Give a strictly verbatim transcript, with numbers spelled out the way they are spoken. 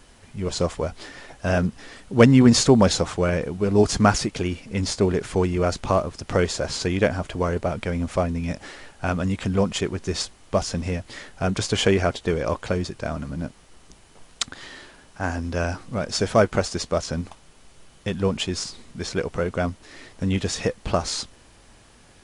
your software. Um, when you install my software, it will automatically install it for you as part of the process, so you don't have to worry about going and finding it, um, and you can launch it with this button here. Um, just to show you how to do it, I'll close it down a minute. And uh, right, so if I press this button, it launches this little program. Then you just hit plus,